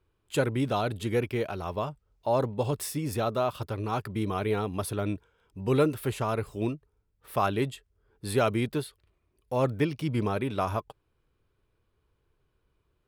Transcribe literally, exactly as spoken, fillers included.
چربی دار جگر کے علاوہ اور بہت سی زیادہ خطرناک بیماریاں مثلاً بلند فشار خون، فالج، ذیابیطس اور دل کی بیماری لاحق